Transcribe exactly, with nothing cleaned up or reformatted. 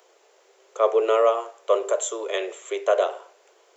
carbonara, tonkatsu, and fritada.